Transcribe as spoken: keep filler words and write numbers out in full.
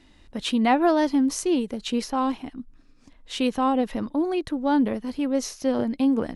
But she never let him see that she saw him. She thought of him only to wonder that he was still in England,